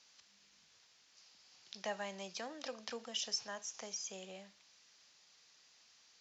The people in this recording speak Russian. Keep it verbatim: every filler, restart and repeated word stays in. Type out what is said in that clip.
давай найдем друг друга шестнадцатая серия